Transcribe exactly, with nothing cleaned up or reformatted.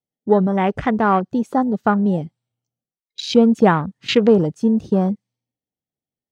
我们来看到第三个方面，宣讲是为了今天。